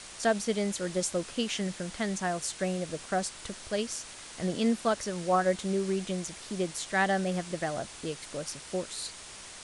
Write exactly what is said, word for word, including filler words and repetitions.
Subsidence or dislocation from tensile strain of the crust took place, and the influx of water to new regions of heated strata may have developed the explosive force.